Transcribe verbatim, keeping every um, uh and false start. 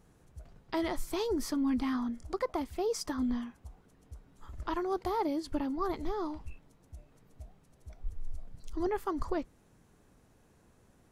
And a thing somewhere down. Look at that face down there. I don't know what that is, but I want it now. I wonder if I'm quick.